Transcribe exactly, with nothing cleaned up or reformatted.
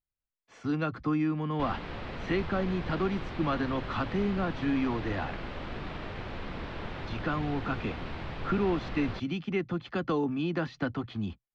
数学というものは正解にたどり着くまでの過程が重要である。時間をかけ苦労して自力で解き方を見出した時に